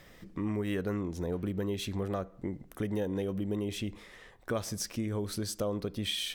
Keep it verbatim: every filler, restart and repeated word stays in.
Můj jeden z nejoblíbenějších, možná klidně nejoblíbenější klasický houslista, on totiž